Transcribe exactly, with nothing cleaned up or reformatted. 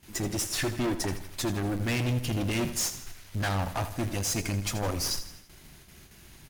to distribute it to the remaining candidates now after their second choice.